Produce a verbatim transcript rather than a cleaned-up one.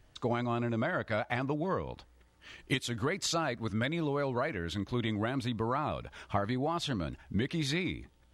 what's going on in America and the world. It's a great site with many loyal writers, including Ramsey Baraud, Harvey Wasserman, Mickey Z.